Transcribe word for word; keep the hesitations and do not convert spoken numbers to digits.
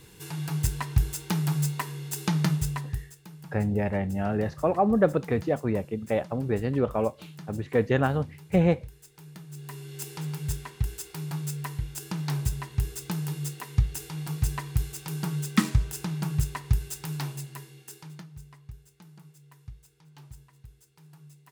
Ganjarannya alias kalau kamu dapat gaji, aku yakin kayak kamu biasanya juga kalau habis gajian langsung hehe.